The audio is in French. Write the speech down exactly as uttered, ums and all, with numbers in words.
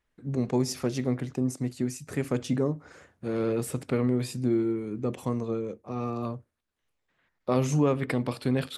Bon, pas aussi fatigant que le tennis, mais qui est aussi très fatigant. Euh, ça te permet aussi de d'apprendre euh, à, à jouer avec un partenaire,